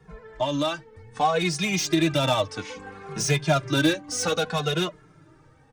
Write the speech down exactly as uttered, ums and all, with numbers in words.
Allah faizli işleri daraltır, zekatları, sadakaları